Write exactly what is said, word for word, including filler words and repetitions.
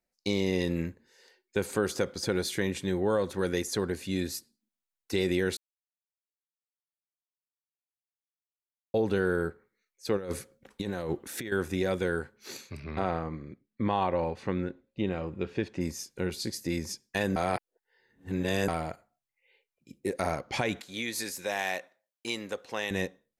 in the first episode of Strange New Worlds, where they sort of used Day of the Earth, older sort of, you know, fear of the other mm-hmm. um, model from the, you know, the fifties or sixties. And, uh, and then uh, uh, Pike uses that in the planet